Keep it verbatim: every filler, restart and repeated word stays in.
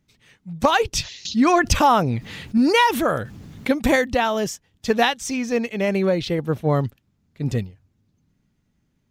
Bite your tongue. Never compare Dallas to that season in any way, shape, or form. Continue.